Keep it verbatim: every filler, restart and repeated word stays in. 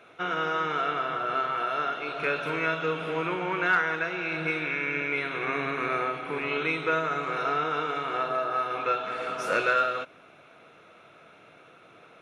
يدخلون عليهم من كل باب سلام